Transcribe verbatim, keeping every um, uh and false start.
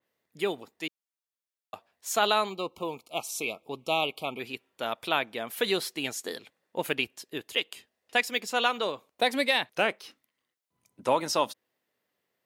Jo, det är Zalando punkt se och där kan du hitta plaggen för just din stil och för ditt uttryck. Tack så mycket Zalando! Tack så mycket! Tack! Dagens avsnitt